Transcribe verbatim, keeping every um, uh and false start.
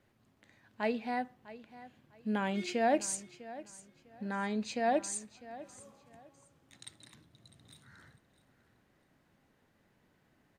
I have nine shirts. Nine shirts.